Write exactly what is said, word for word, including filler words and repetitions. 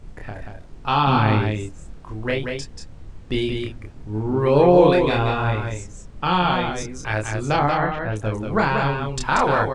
Okay. Eyes. Great, big, rolling eyes. Eyes as large as the round tower.